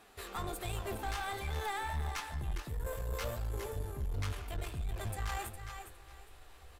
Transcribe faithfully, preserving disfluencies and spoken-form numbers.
Almost make me fall in love. Yeah, you got me hypnotized.